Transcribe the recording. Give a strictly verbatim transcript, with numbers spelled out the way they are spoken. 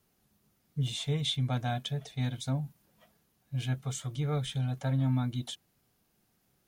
Dzisiejsi badacze twierdzą, że posługiwał się latarnią magiczną.